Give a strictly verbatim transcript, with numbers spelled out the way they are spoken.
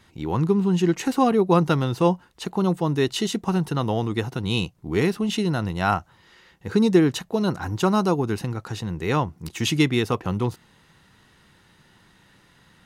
이 원금 손실을 최소화하려고 한다면서 채권형 펀드에 칠십 퍼센트나 넣어놓게 하더니 왜 손실이 나느냐. 흔히들 채권은 안전하다고들 생각하시는데요. 주식에 비해서 변동